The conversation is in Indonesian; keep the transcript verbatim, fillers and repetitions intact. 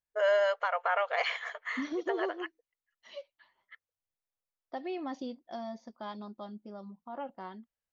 Eee, paru-paru Kak ya, di tengah-tengah. Tapi masih, eee, suka nonton film horor kan?